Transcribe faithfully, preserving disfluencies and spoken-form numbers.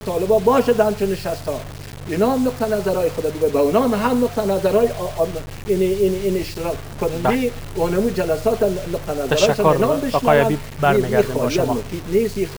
طالبا باشه همچون نشست ها، اینا هم نقطه نظرهای خود دیگه، با اونا هم هم نقطه نظرهای این این این اشتراک کننده اونمو جلسات نقطه نظرهاشون اینا هم بشنون. آقای حبیب برمیگردیم با شما. نیست